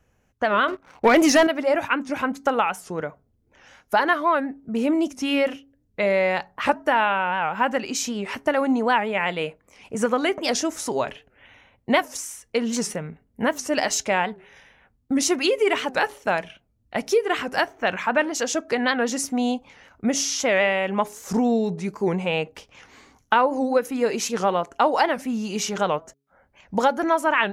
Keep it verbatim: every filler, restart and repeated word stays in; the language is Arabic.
تمام، وعندي جانب اللي اروح عم تروح عم تطلع على الصورة. فأنا هون بهمني كتير أه حتى هذا الاشي، حتى لو اني واعية عليه، اذا ضليتني اشوف صور نفس الجسم نفس الاشكال مش بايدي رح اتأثر، اكيد رح اتأثر، حبلش اشك ان انا جسمي مش المفروض يكون هيك، او هو فيه اشي غلط، او انا فيه اشي غلط، بغض النظر عن